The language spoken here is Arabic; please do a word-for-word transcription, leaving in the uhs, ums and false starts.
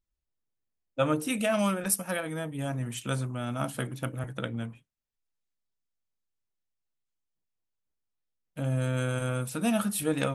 لما تيجي يا عم اسم حاجة أجنبي، يعني مش لازم، أنا عارفك بتحب الحاجات الأجنبي. أه صدقني ما خدتش بالي